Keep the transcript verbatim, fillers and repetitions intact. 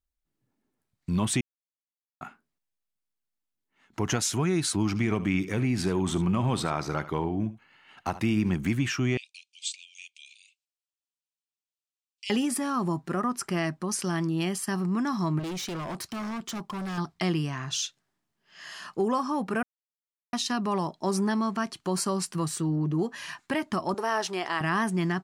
Nosí. Počas svojej služby robí Elízeus mnoho zázrakov a tým vyvyšuje. Elízeovo prorocké poslanie sa v mnohom líšilo od toho, čo konal Eliáš. Úlohou proroka bolo oznamovať posolstvo súdu, preto odvážne a rázne napadal